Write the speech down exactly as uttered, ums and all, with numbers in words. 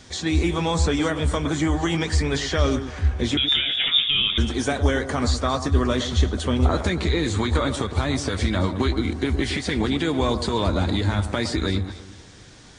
Actually, even more so, you're having fun because you were remixing the show as you... Is that where it kind of started, the relationship between you? I think it is. We got into a pace of, you know, we, if you think, when you do a world tour like that, you have basically